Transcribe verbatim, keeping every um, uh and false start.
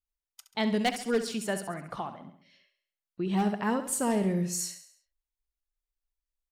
And the next words she says are in common. We have outsiders.